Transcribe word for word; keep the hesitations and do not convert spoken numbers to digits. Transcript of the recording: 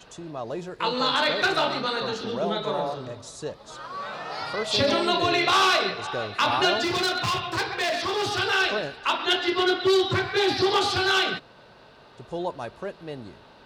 to my laser X six. সেজন্য বলি ভাই আপনার জীবনে পাপ থাকবে সমস্যা নাই আপনার জীবনে ভুল থাকবে সমস্যা নাই to pull up my print menu